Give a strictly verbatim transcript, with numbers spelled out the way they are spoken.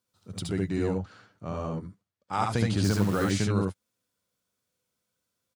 That's a big deal. Um, I think his immigration